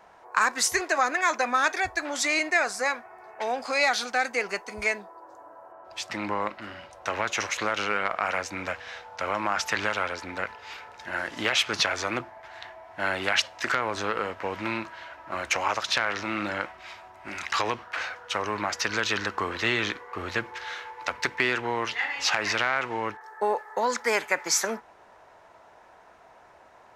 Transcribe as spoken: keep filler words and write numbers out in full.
Абистің тываның алда Мадраттың музейінде азам. Оң көй ажылдар делгеттінген. Штың бұл тава чұрықшылар арасында, тава мастерлер арасында яш бір жазанып, яштыға бұның çoğadık çağırın kılıp çoğru masterler жерде көбдей көбдеп таптык бер бор, сайжырар бор. О ол дерге бисин